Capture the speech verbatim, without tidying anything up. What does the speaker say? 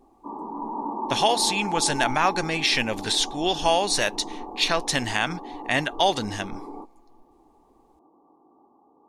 The hall scene was an amalgamation of the school halls at Cheltenham and Aldenham.